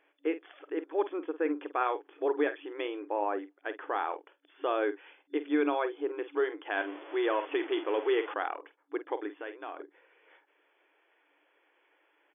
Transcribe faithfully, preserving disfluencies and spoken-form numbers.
it's important to think about what we actually mean by a crowd. So if you and I in this room, Ken, we are two people, are we a crowd? We'd probably say no.